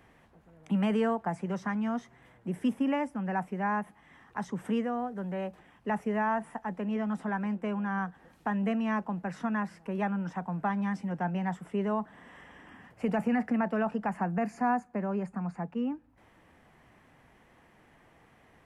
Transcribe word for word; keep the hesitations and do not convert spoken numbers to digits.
y medio, casi dos años difíciles, donde la ciudad ha sufrido, donde la ciudad ha tenido no solamente una pandemia con personas que ya no nos acompañan, sino también ha sufrido situaciones climatológicas adversas, pero hoy estamos aquí.